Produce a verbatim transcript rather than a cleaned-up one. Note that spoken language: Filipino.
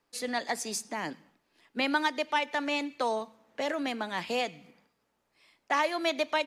personal assistant. May mga departamento, pero may mga head. Tayo may departamento